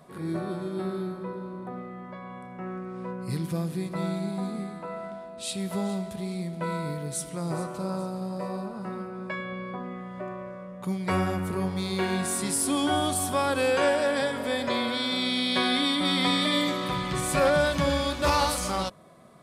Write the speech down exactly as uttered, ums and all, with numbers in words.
El va veni și vom primi răsplata, cum ne-a promis Iisus va reveni. Să nu dați